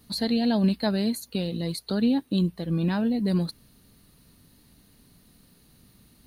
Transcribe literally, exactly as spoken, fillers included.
No sería la única vez que la historia interminable demostraba